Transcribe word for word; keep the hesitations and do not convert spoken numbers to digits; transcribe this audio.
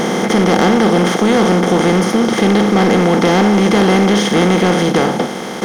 In den anderen, früheren Provinzen findet man im modernen Niederländisch weniger wieder.